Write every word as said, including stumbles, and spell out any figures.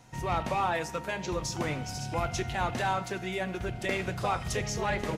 Fly by as the pendulum swings. Watch it count down to the end of the day. The clock ticks life away.